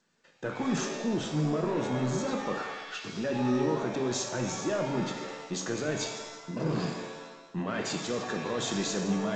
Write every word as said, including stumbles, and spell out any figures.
Такой вкусный морозный запах, что, глядя на него, хотелось озябнуть и сказать: «Мать и тетка бросились обнимать